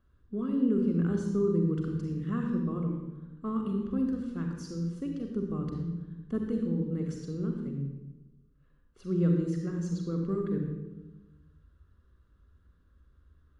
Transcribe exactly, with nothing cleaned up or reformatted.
while looking as though they would contain half a bottle, are in point of fact so thick at the bottom that they hold next to nothing. Three of these glasses were broken.